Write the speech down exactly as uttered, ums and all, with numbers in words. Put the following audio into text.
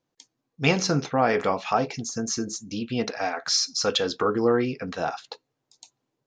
Manson thrived off high consensus deviant acts such as burglary and theft.